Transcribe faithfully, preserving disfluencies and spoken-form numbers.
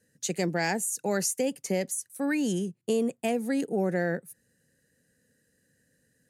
chicken breasts, or steak tips free in every order.